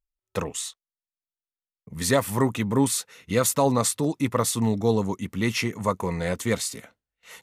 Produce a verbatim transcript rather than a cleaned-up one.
Трус. Взяв в руки брус, я встал на стул и просунул голову и плечи в оконное отверстие.